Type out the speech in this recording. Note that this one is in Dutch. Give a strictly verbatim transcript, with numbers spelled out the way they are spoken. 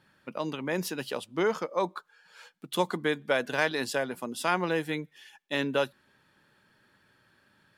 met andere mensen. Dat je als burger ook betrokken bent bij het reilen en zeilen van de samenleving. En dat